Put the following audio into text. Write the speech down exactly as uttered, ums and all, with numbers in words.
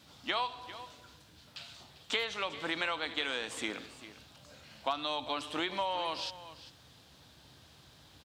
Yo, ¿qué es lo primero que quiero decir? Cuando construimos